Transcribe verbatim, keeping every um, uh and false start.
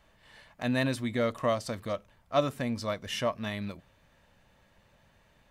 And then as we go across, I've got other things like the shot name that